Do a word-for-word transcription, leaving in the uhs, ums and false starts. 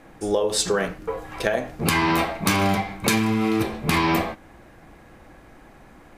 low string, okay?